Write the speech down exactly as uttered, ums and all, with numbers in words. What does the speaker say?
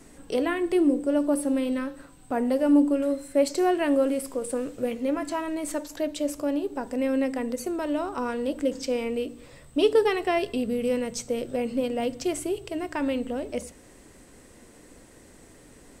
ఎలాంటి ముగ్గుల కోసమైనా పండుగ ముగ్గులు ఫెస్టివల్ రంగోలీస్ కోసం వెంటనే మా ఛానల్ని సబ్స్క్రైబ్ చేసుకొని పక్కనే ఉన్న గంట సింబల్లో ఆల్ని క్లిక్ చేయండి. మీకు కనుక ఈ వీడియో నచ్చితే వెంటనే లైక్ చేసి కింద కామెంట్లో ఎస్